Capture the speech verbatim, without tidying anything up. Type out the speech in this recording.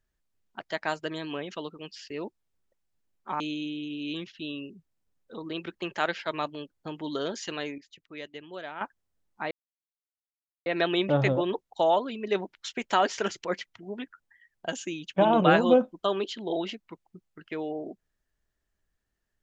até a casa da minha mãe, falou o que aconteceu. Aí, enfim, eu lembro que tentaram chamar uma ambulância, mas, tipo, ia demorar. Aí a minha mãe me Aham. pegou no colo e me levou pro hospital de transporte público. Assim, tipo, num bairro Caramba! totalmente longe, por- porque eu